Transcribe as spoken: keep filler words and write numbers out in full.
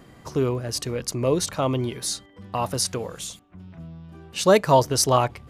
clue as to its most common use: office doors. Schlage calls this lock